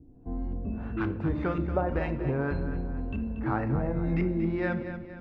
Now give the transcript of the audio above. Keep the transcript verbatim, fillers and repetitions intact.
Handtücher und zwei Bänke, kein Handy.